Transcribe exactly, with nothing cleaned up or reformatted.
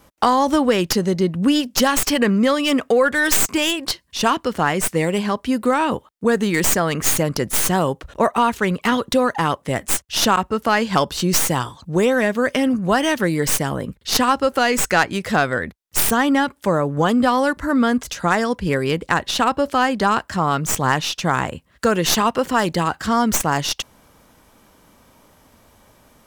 all the way to the did we just hit a million orders stage? Shopify's there to help you grow. Whether you're selling scented soap or offering outdoor outfits, Shopify helps you sell. Wherever and whatever you're selling, Shopify's got you covered. Sign up for a one dollar per month trial period at shopify.com slash try. Go to shopify.com slash